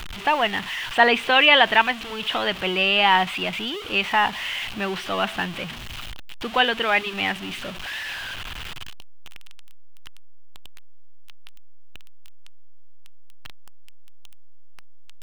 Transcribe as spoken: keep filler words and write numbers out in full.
Está buena. O sea, la historia, la trama es mucho de peleas y así. Esa me gustó bastante. ¿Tú cuál otro anime has visto?